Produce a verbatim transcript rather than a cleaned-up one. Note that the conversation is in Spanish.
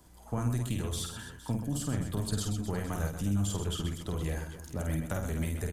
Juan de Quirós compuso entonces un poema latino sobre su victoria, lamentablemente